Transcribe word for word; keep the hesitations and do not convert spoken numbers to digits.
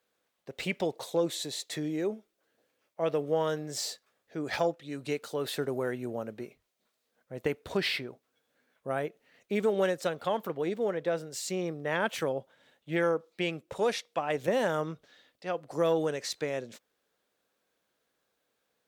The people closest to you are the ones who help you get closer to where you want to be, right? They push you, right? Even when it's uncomfortable, even when it doesn't seem natural, you're being pushed by them to help grow and expand.